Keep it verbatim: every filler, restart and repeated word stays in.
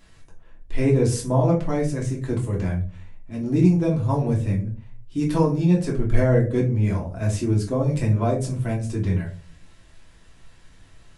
paid as small a price as he could for them, and leading them home with him, he told Nina to prepare a good meal, as he was going to invite some friends to dinner.